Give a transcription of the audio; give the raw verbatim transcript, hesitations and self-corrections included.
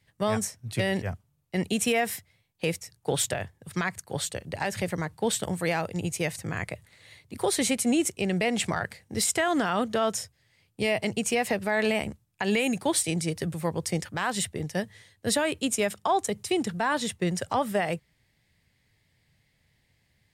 Want ja, een, ja. een E T F heeft kosten, of maakt kosten. De uitgever maakt kosten om voor jou een E T F te maken. Die kosten zitten niet in een benchmark. Dus stel nou dat je een E T F hebt waar alleen, alleen die kosten in zitten, bijvoorbeeld twintig basispunten, dan zou je E T F altijd twintig basispunten afwijken